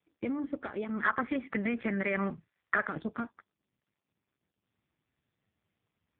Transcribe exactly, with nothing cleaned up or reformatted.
Emang suka yang apa sih sebenarnya genre yang kakak suka?